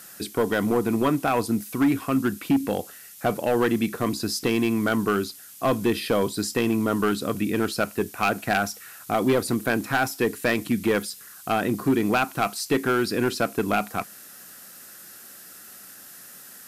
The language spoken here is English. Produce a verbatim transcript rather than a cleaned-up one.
this program, more than one thousand three hundred people have already become sustaining members of this show, sustaining members of the Intercepted podcast. Uh, we have some fantastic thank you gifts, uh, including laptop stickers, Intercepted laptop